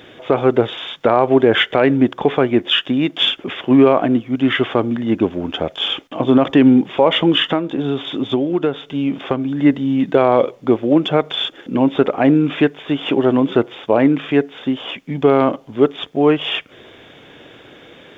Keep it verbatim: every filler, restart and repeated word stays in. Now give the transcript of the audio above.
Sache, dass da, wo der Stein mit Koffer jetzt steht, früher eine jüdische Familie gewohnt hat. Also nach dem Forschungsstand ist es so, dass die Familie, die da gewohnt hat, neunzehnhunderteinundvierzig oder neunzehnhundertzweiundvierzig über Würzburg